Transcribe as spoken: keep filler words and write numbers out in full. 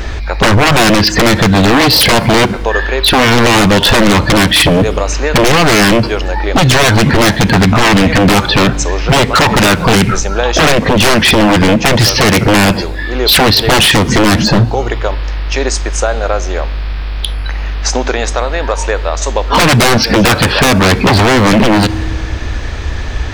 который to a reliable terminal connection. On the other end, is directly connected to the golden conductor via crocodile clip or in conjunction with an antistatic mat through a special connector. С внутренней стороны браслета особо... How the dense conductive fabric is woven in